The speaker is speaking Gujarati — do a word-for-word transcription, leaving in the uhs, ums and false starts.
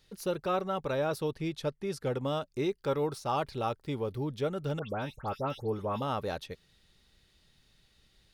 સરકારના પ્રયાસોથી છત્તીસગઢમાં એક કરોડ સાઠ લાખથી વધુ જન ધન બેંક ખાતાં ખોલવામાં આવ્યા છે.